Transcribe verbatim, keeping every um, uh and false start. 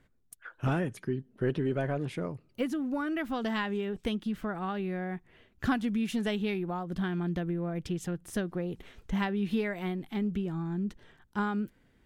Hi, it's great, great to be back on the show. It's wonderful to have you. Thank you for all your contributions. I hear you all the time on W O R T, so it's so great to have you here and, and beyond. Um,